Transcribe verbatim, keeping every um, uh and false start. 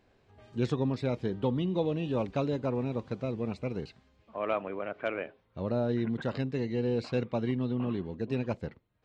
¿Y eso cómo se hace? Domingo Bonillo, alcalde de Carboneros, ¿qué tal? Buenas tardes. Hola, muy buenas tardes. Ahora hay mucha gente que quiere ser padrino de un olivo. ¿Qué tiene que hacer?